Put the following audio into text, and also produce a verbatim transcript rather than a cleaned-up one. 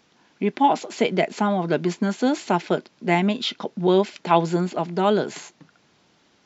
reports said that some of the businesses suffered damage worth thousands of dollars